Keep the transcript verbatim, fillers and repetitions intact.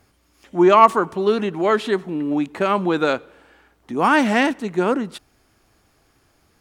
We offer polluted worship when we come with a, do I have to go to church?